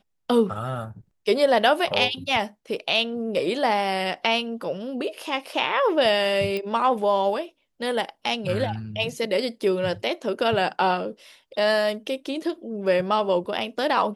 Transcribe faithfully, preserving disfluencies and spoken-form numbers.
Ừ, À, kiểu như là đối với An ồ, nha thì An nghĩ là An cũng biết kha khá về Marvel ấy, nên là An nghĩ là An ừm, sẽ để cho trường là test thử coi là ờ ờ, cái kiến thức về Marvel của An tới đâu.